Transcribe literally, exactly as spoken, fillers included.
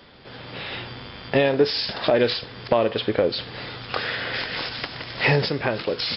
And this, I just bought it just because. And some pamphlets.